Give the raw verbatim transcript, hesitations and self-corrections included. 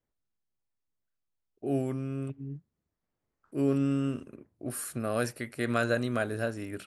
Un, un, uf, no, es que qué más animales así.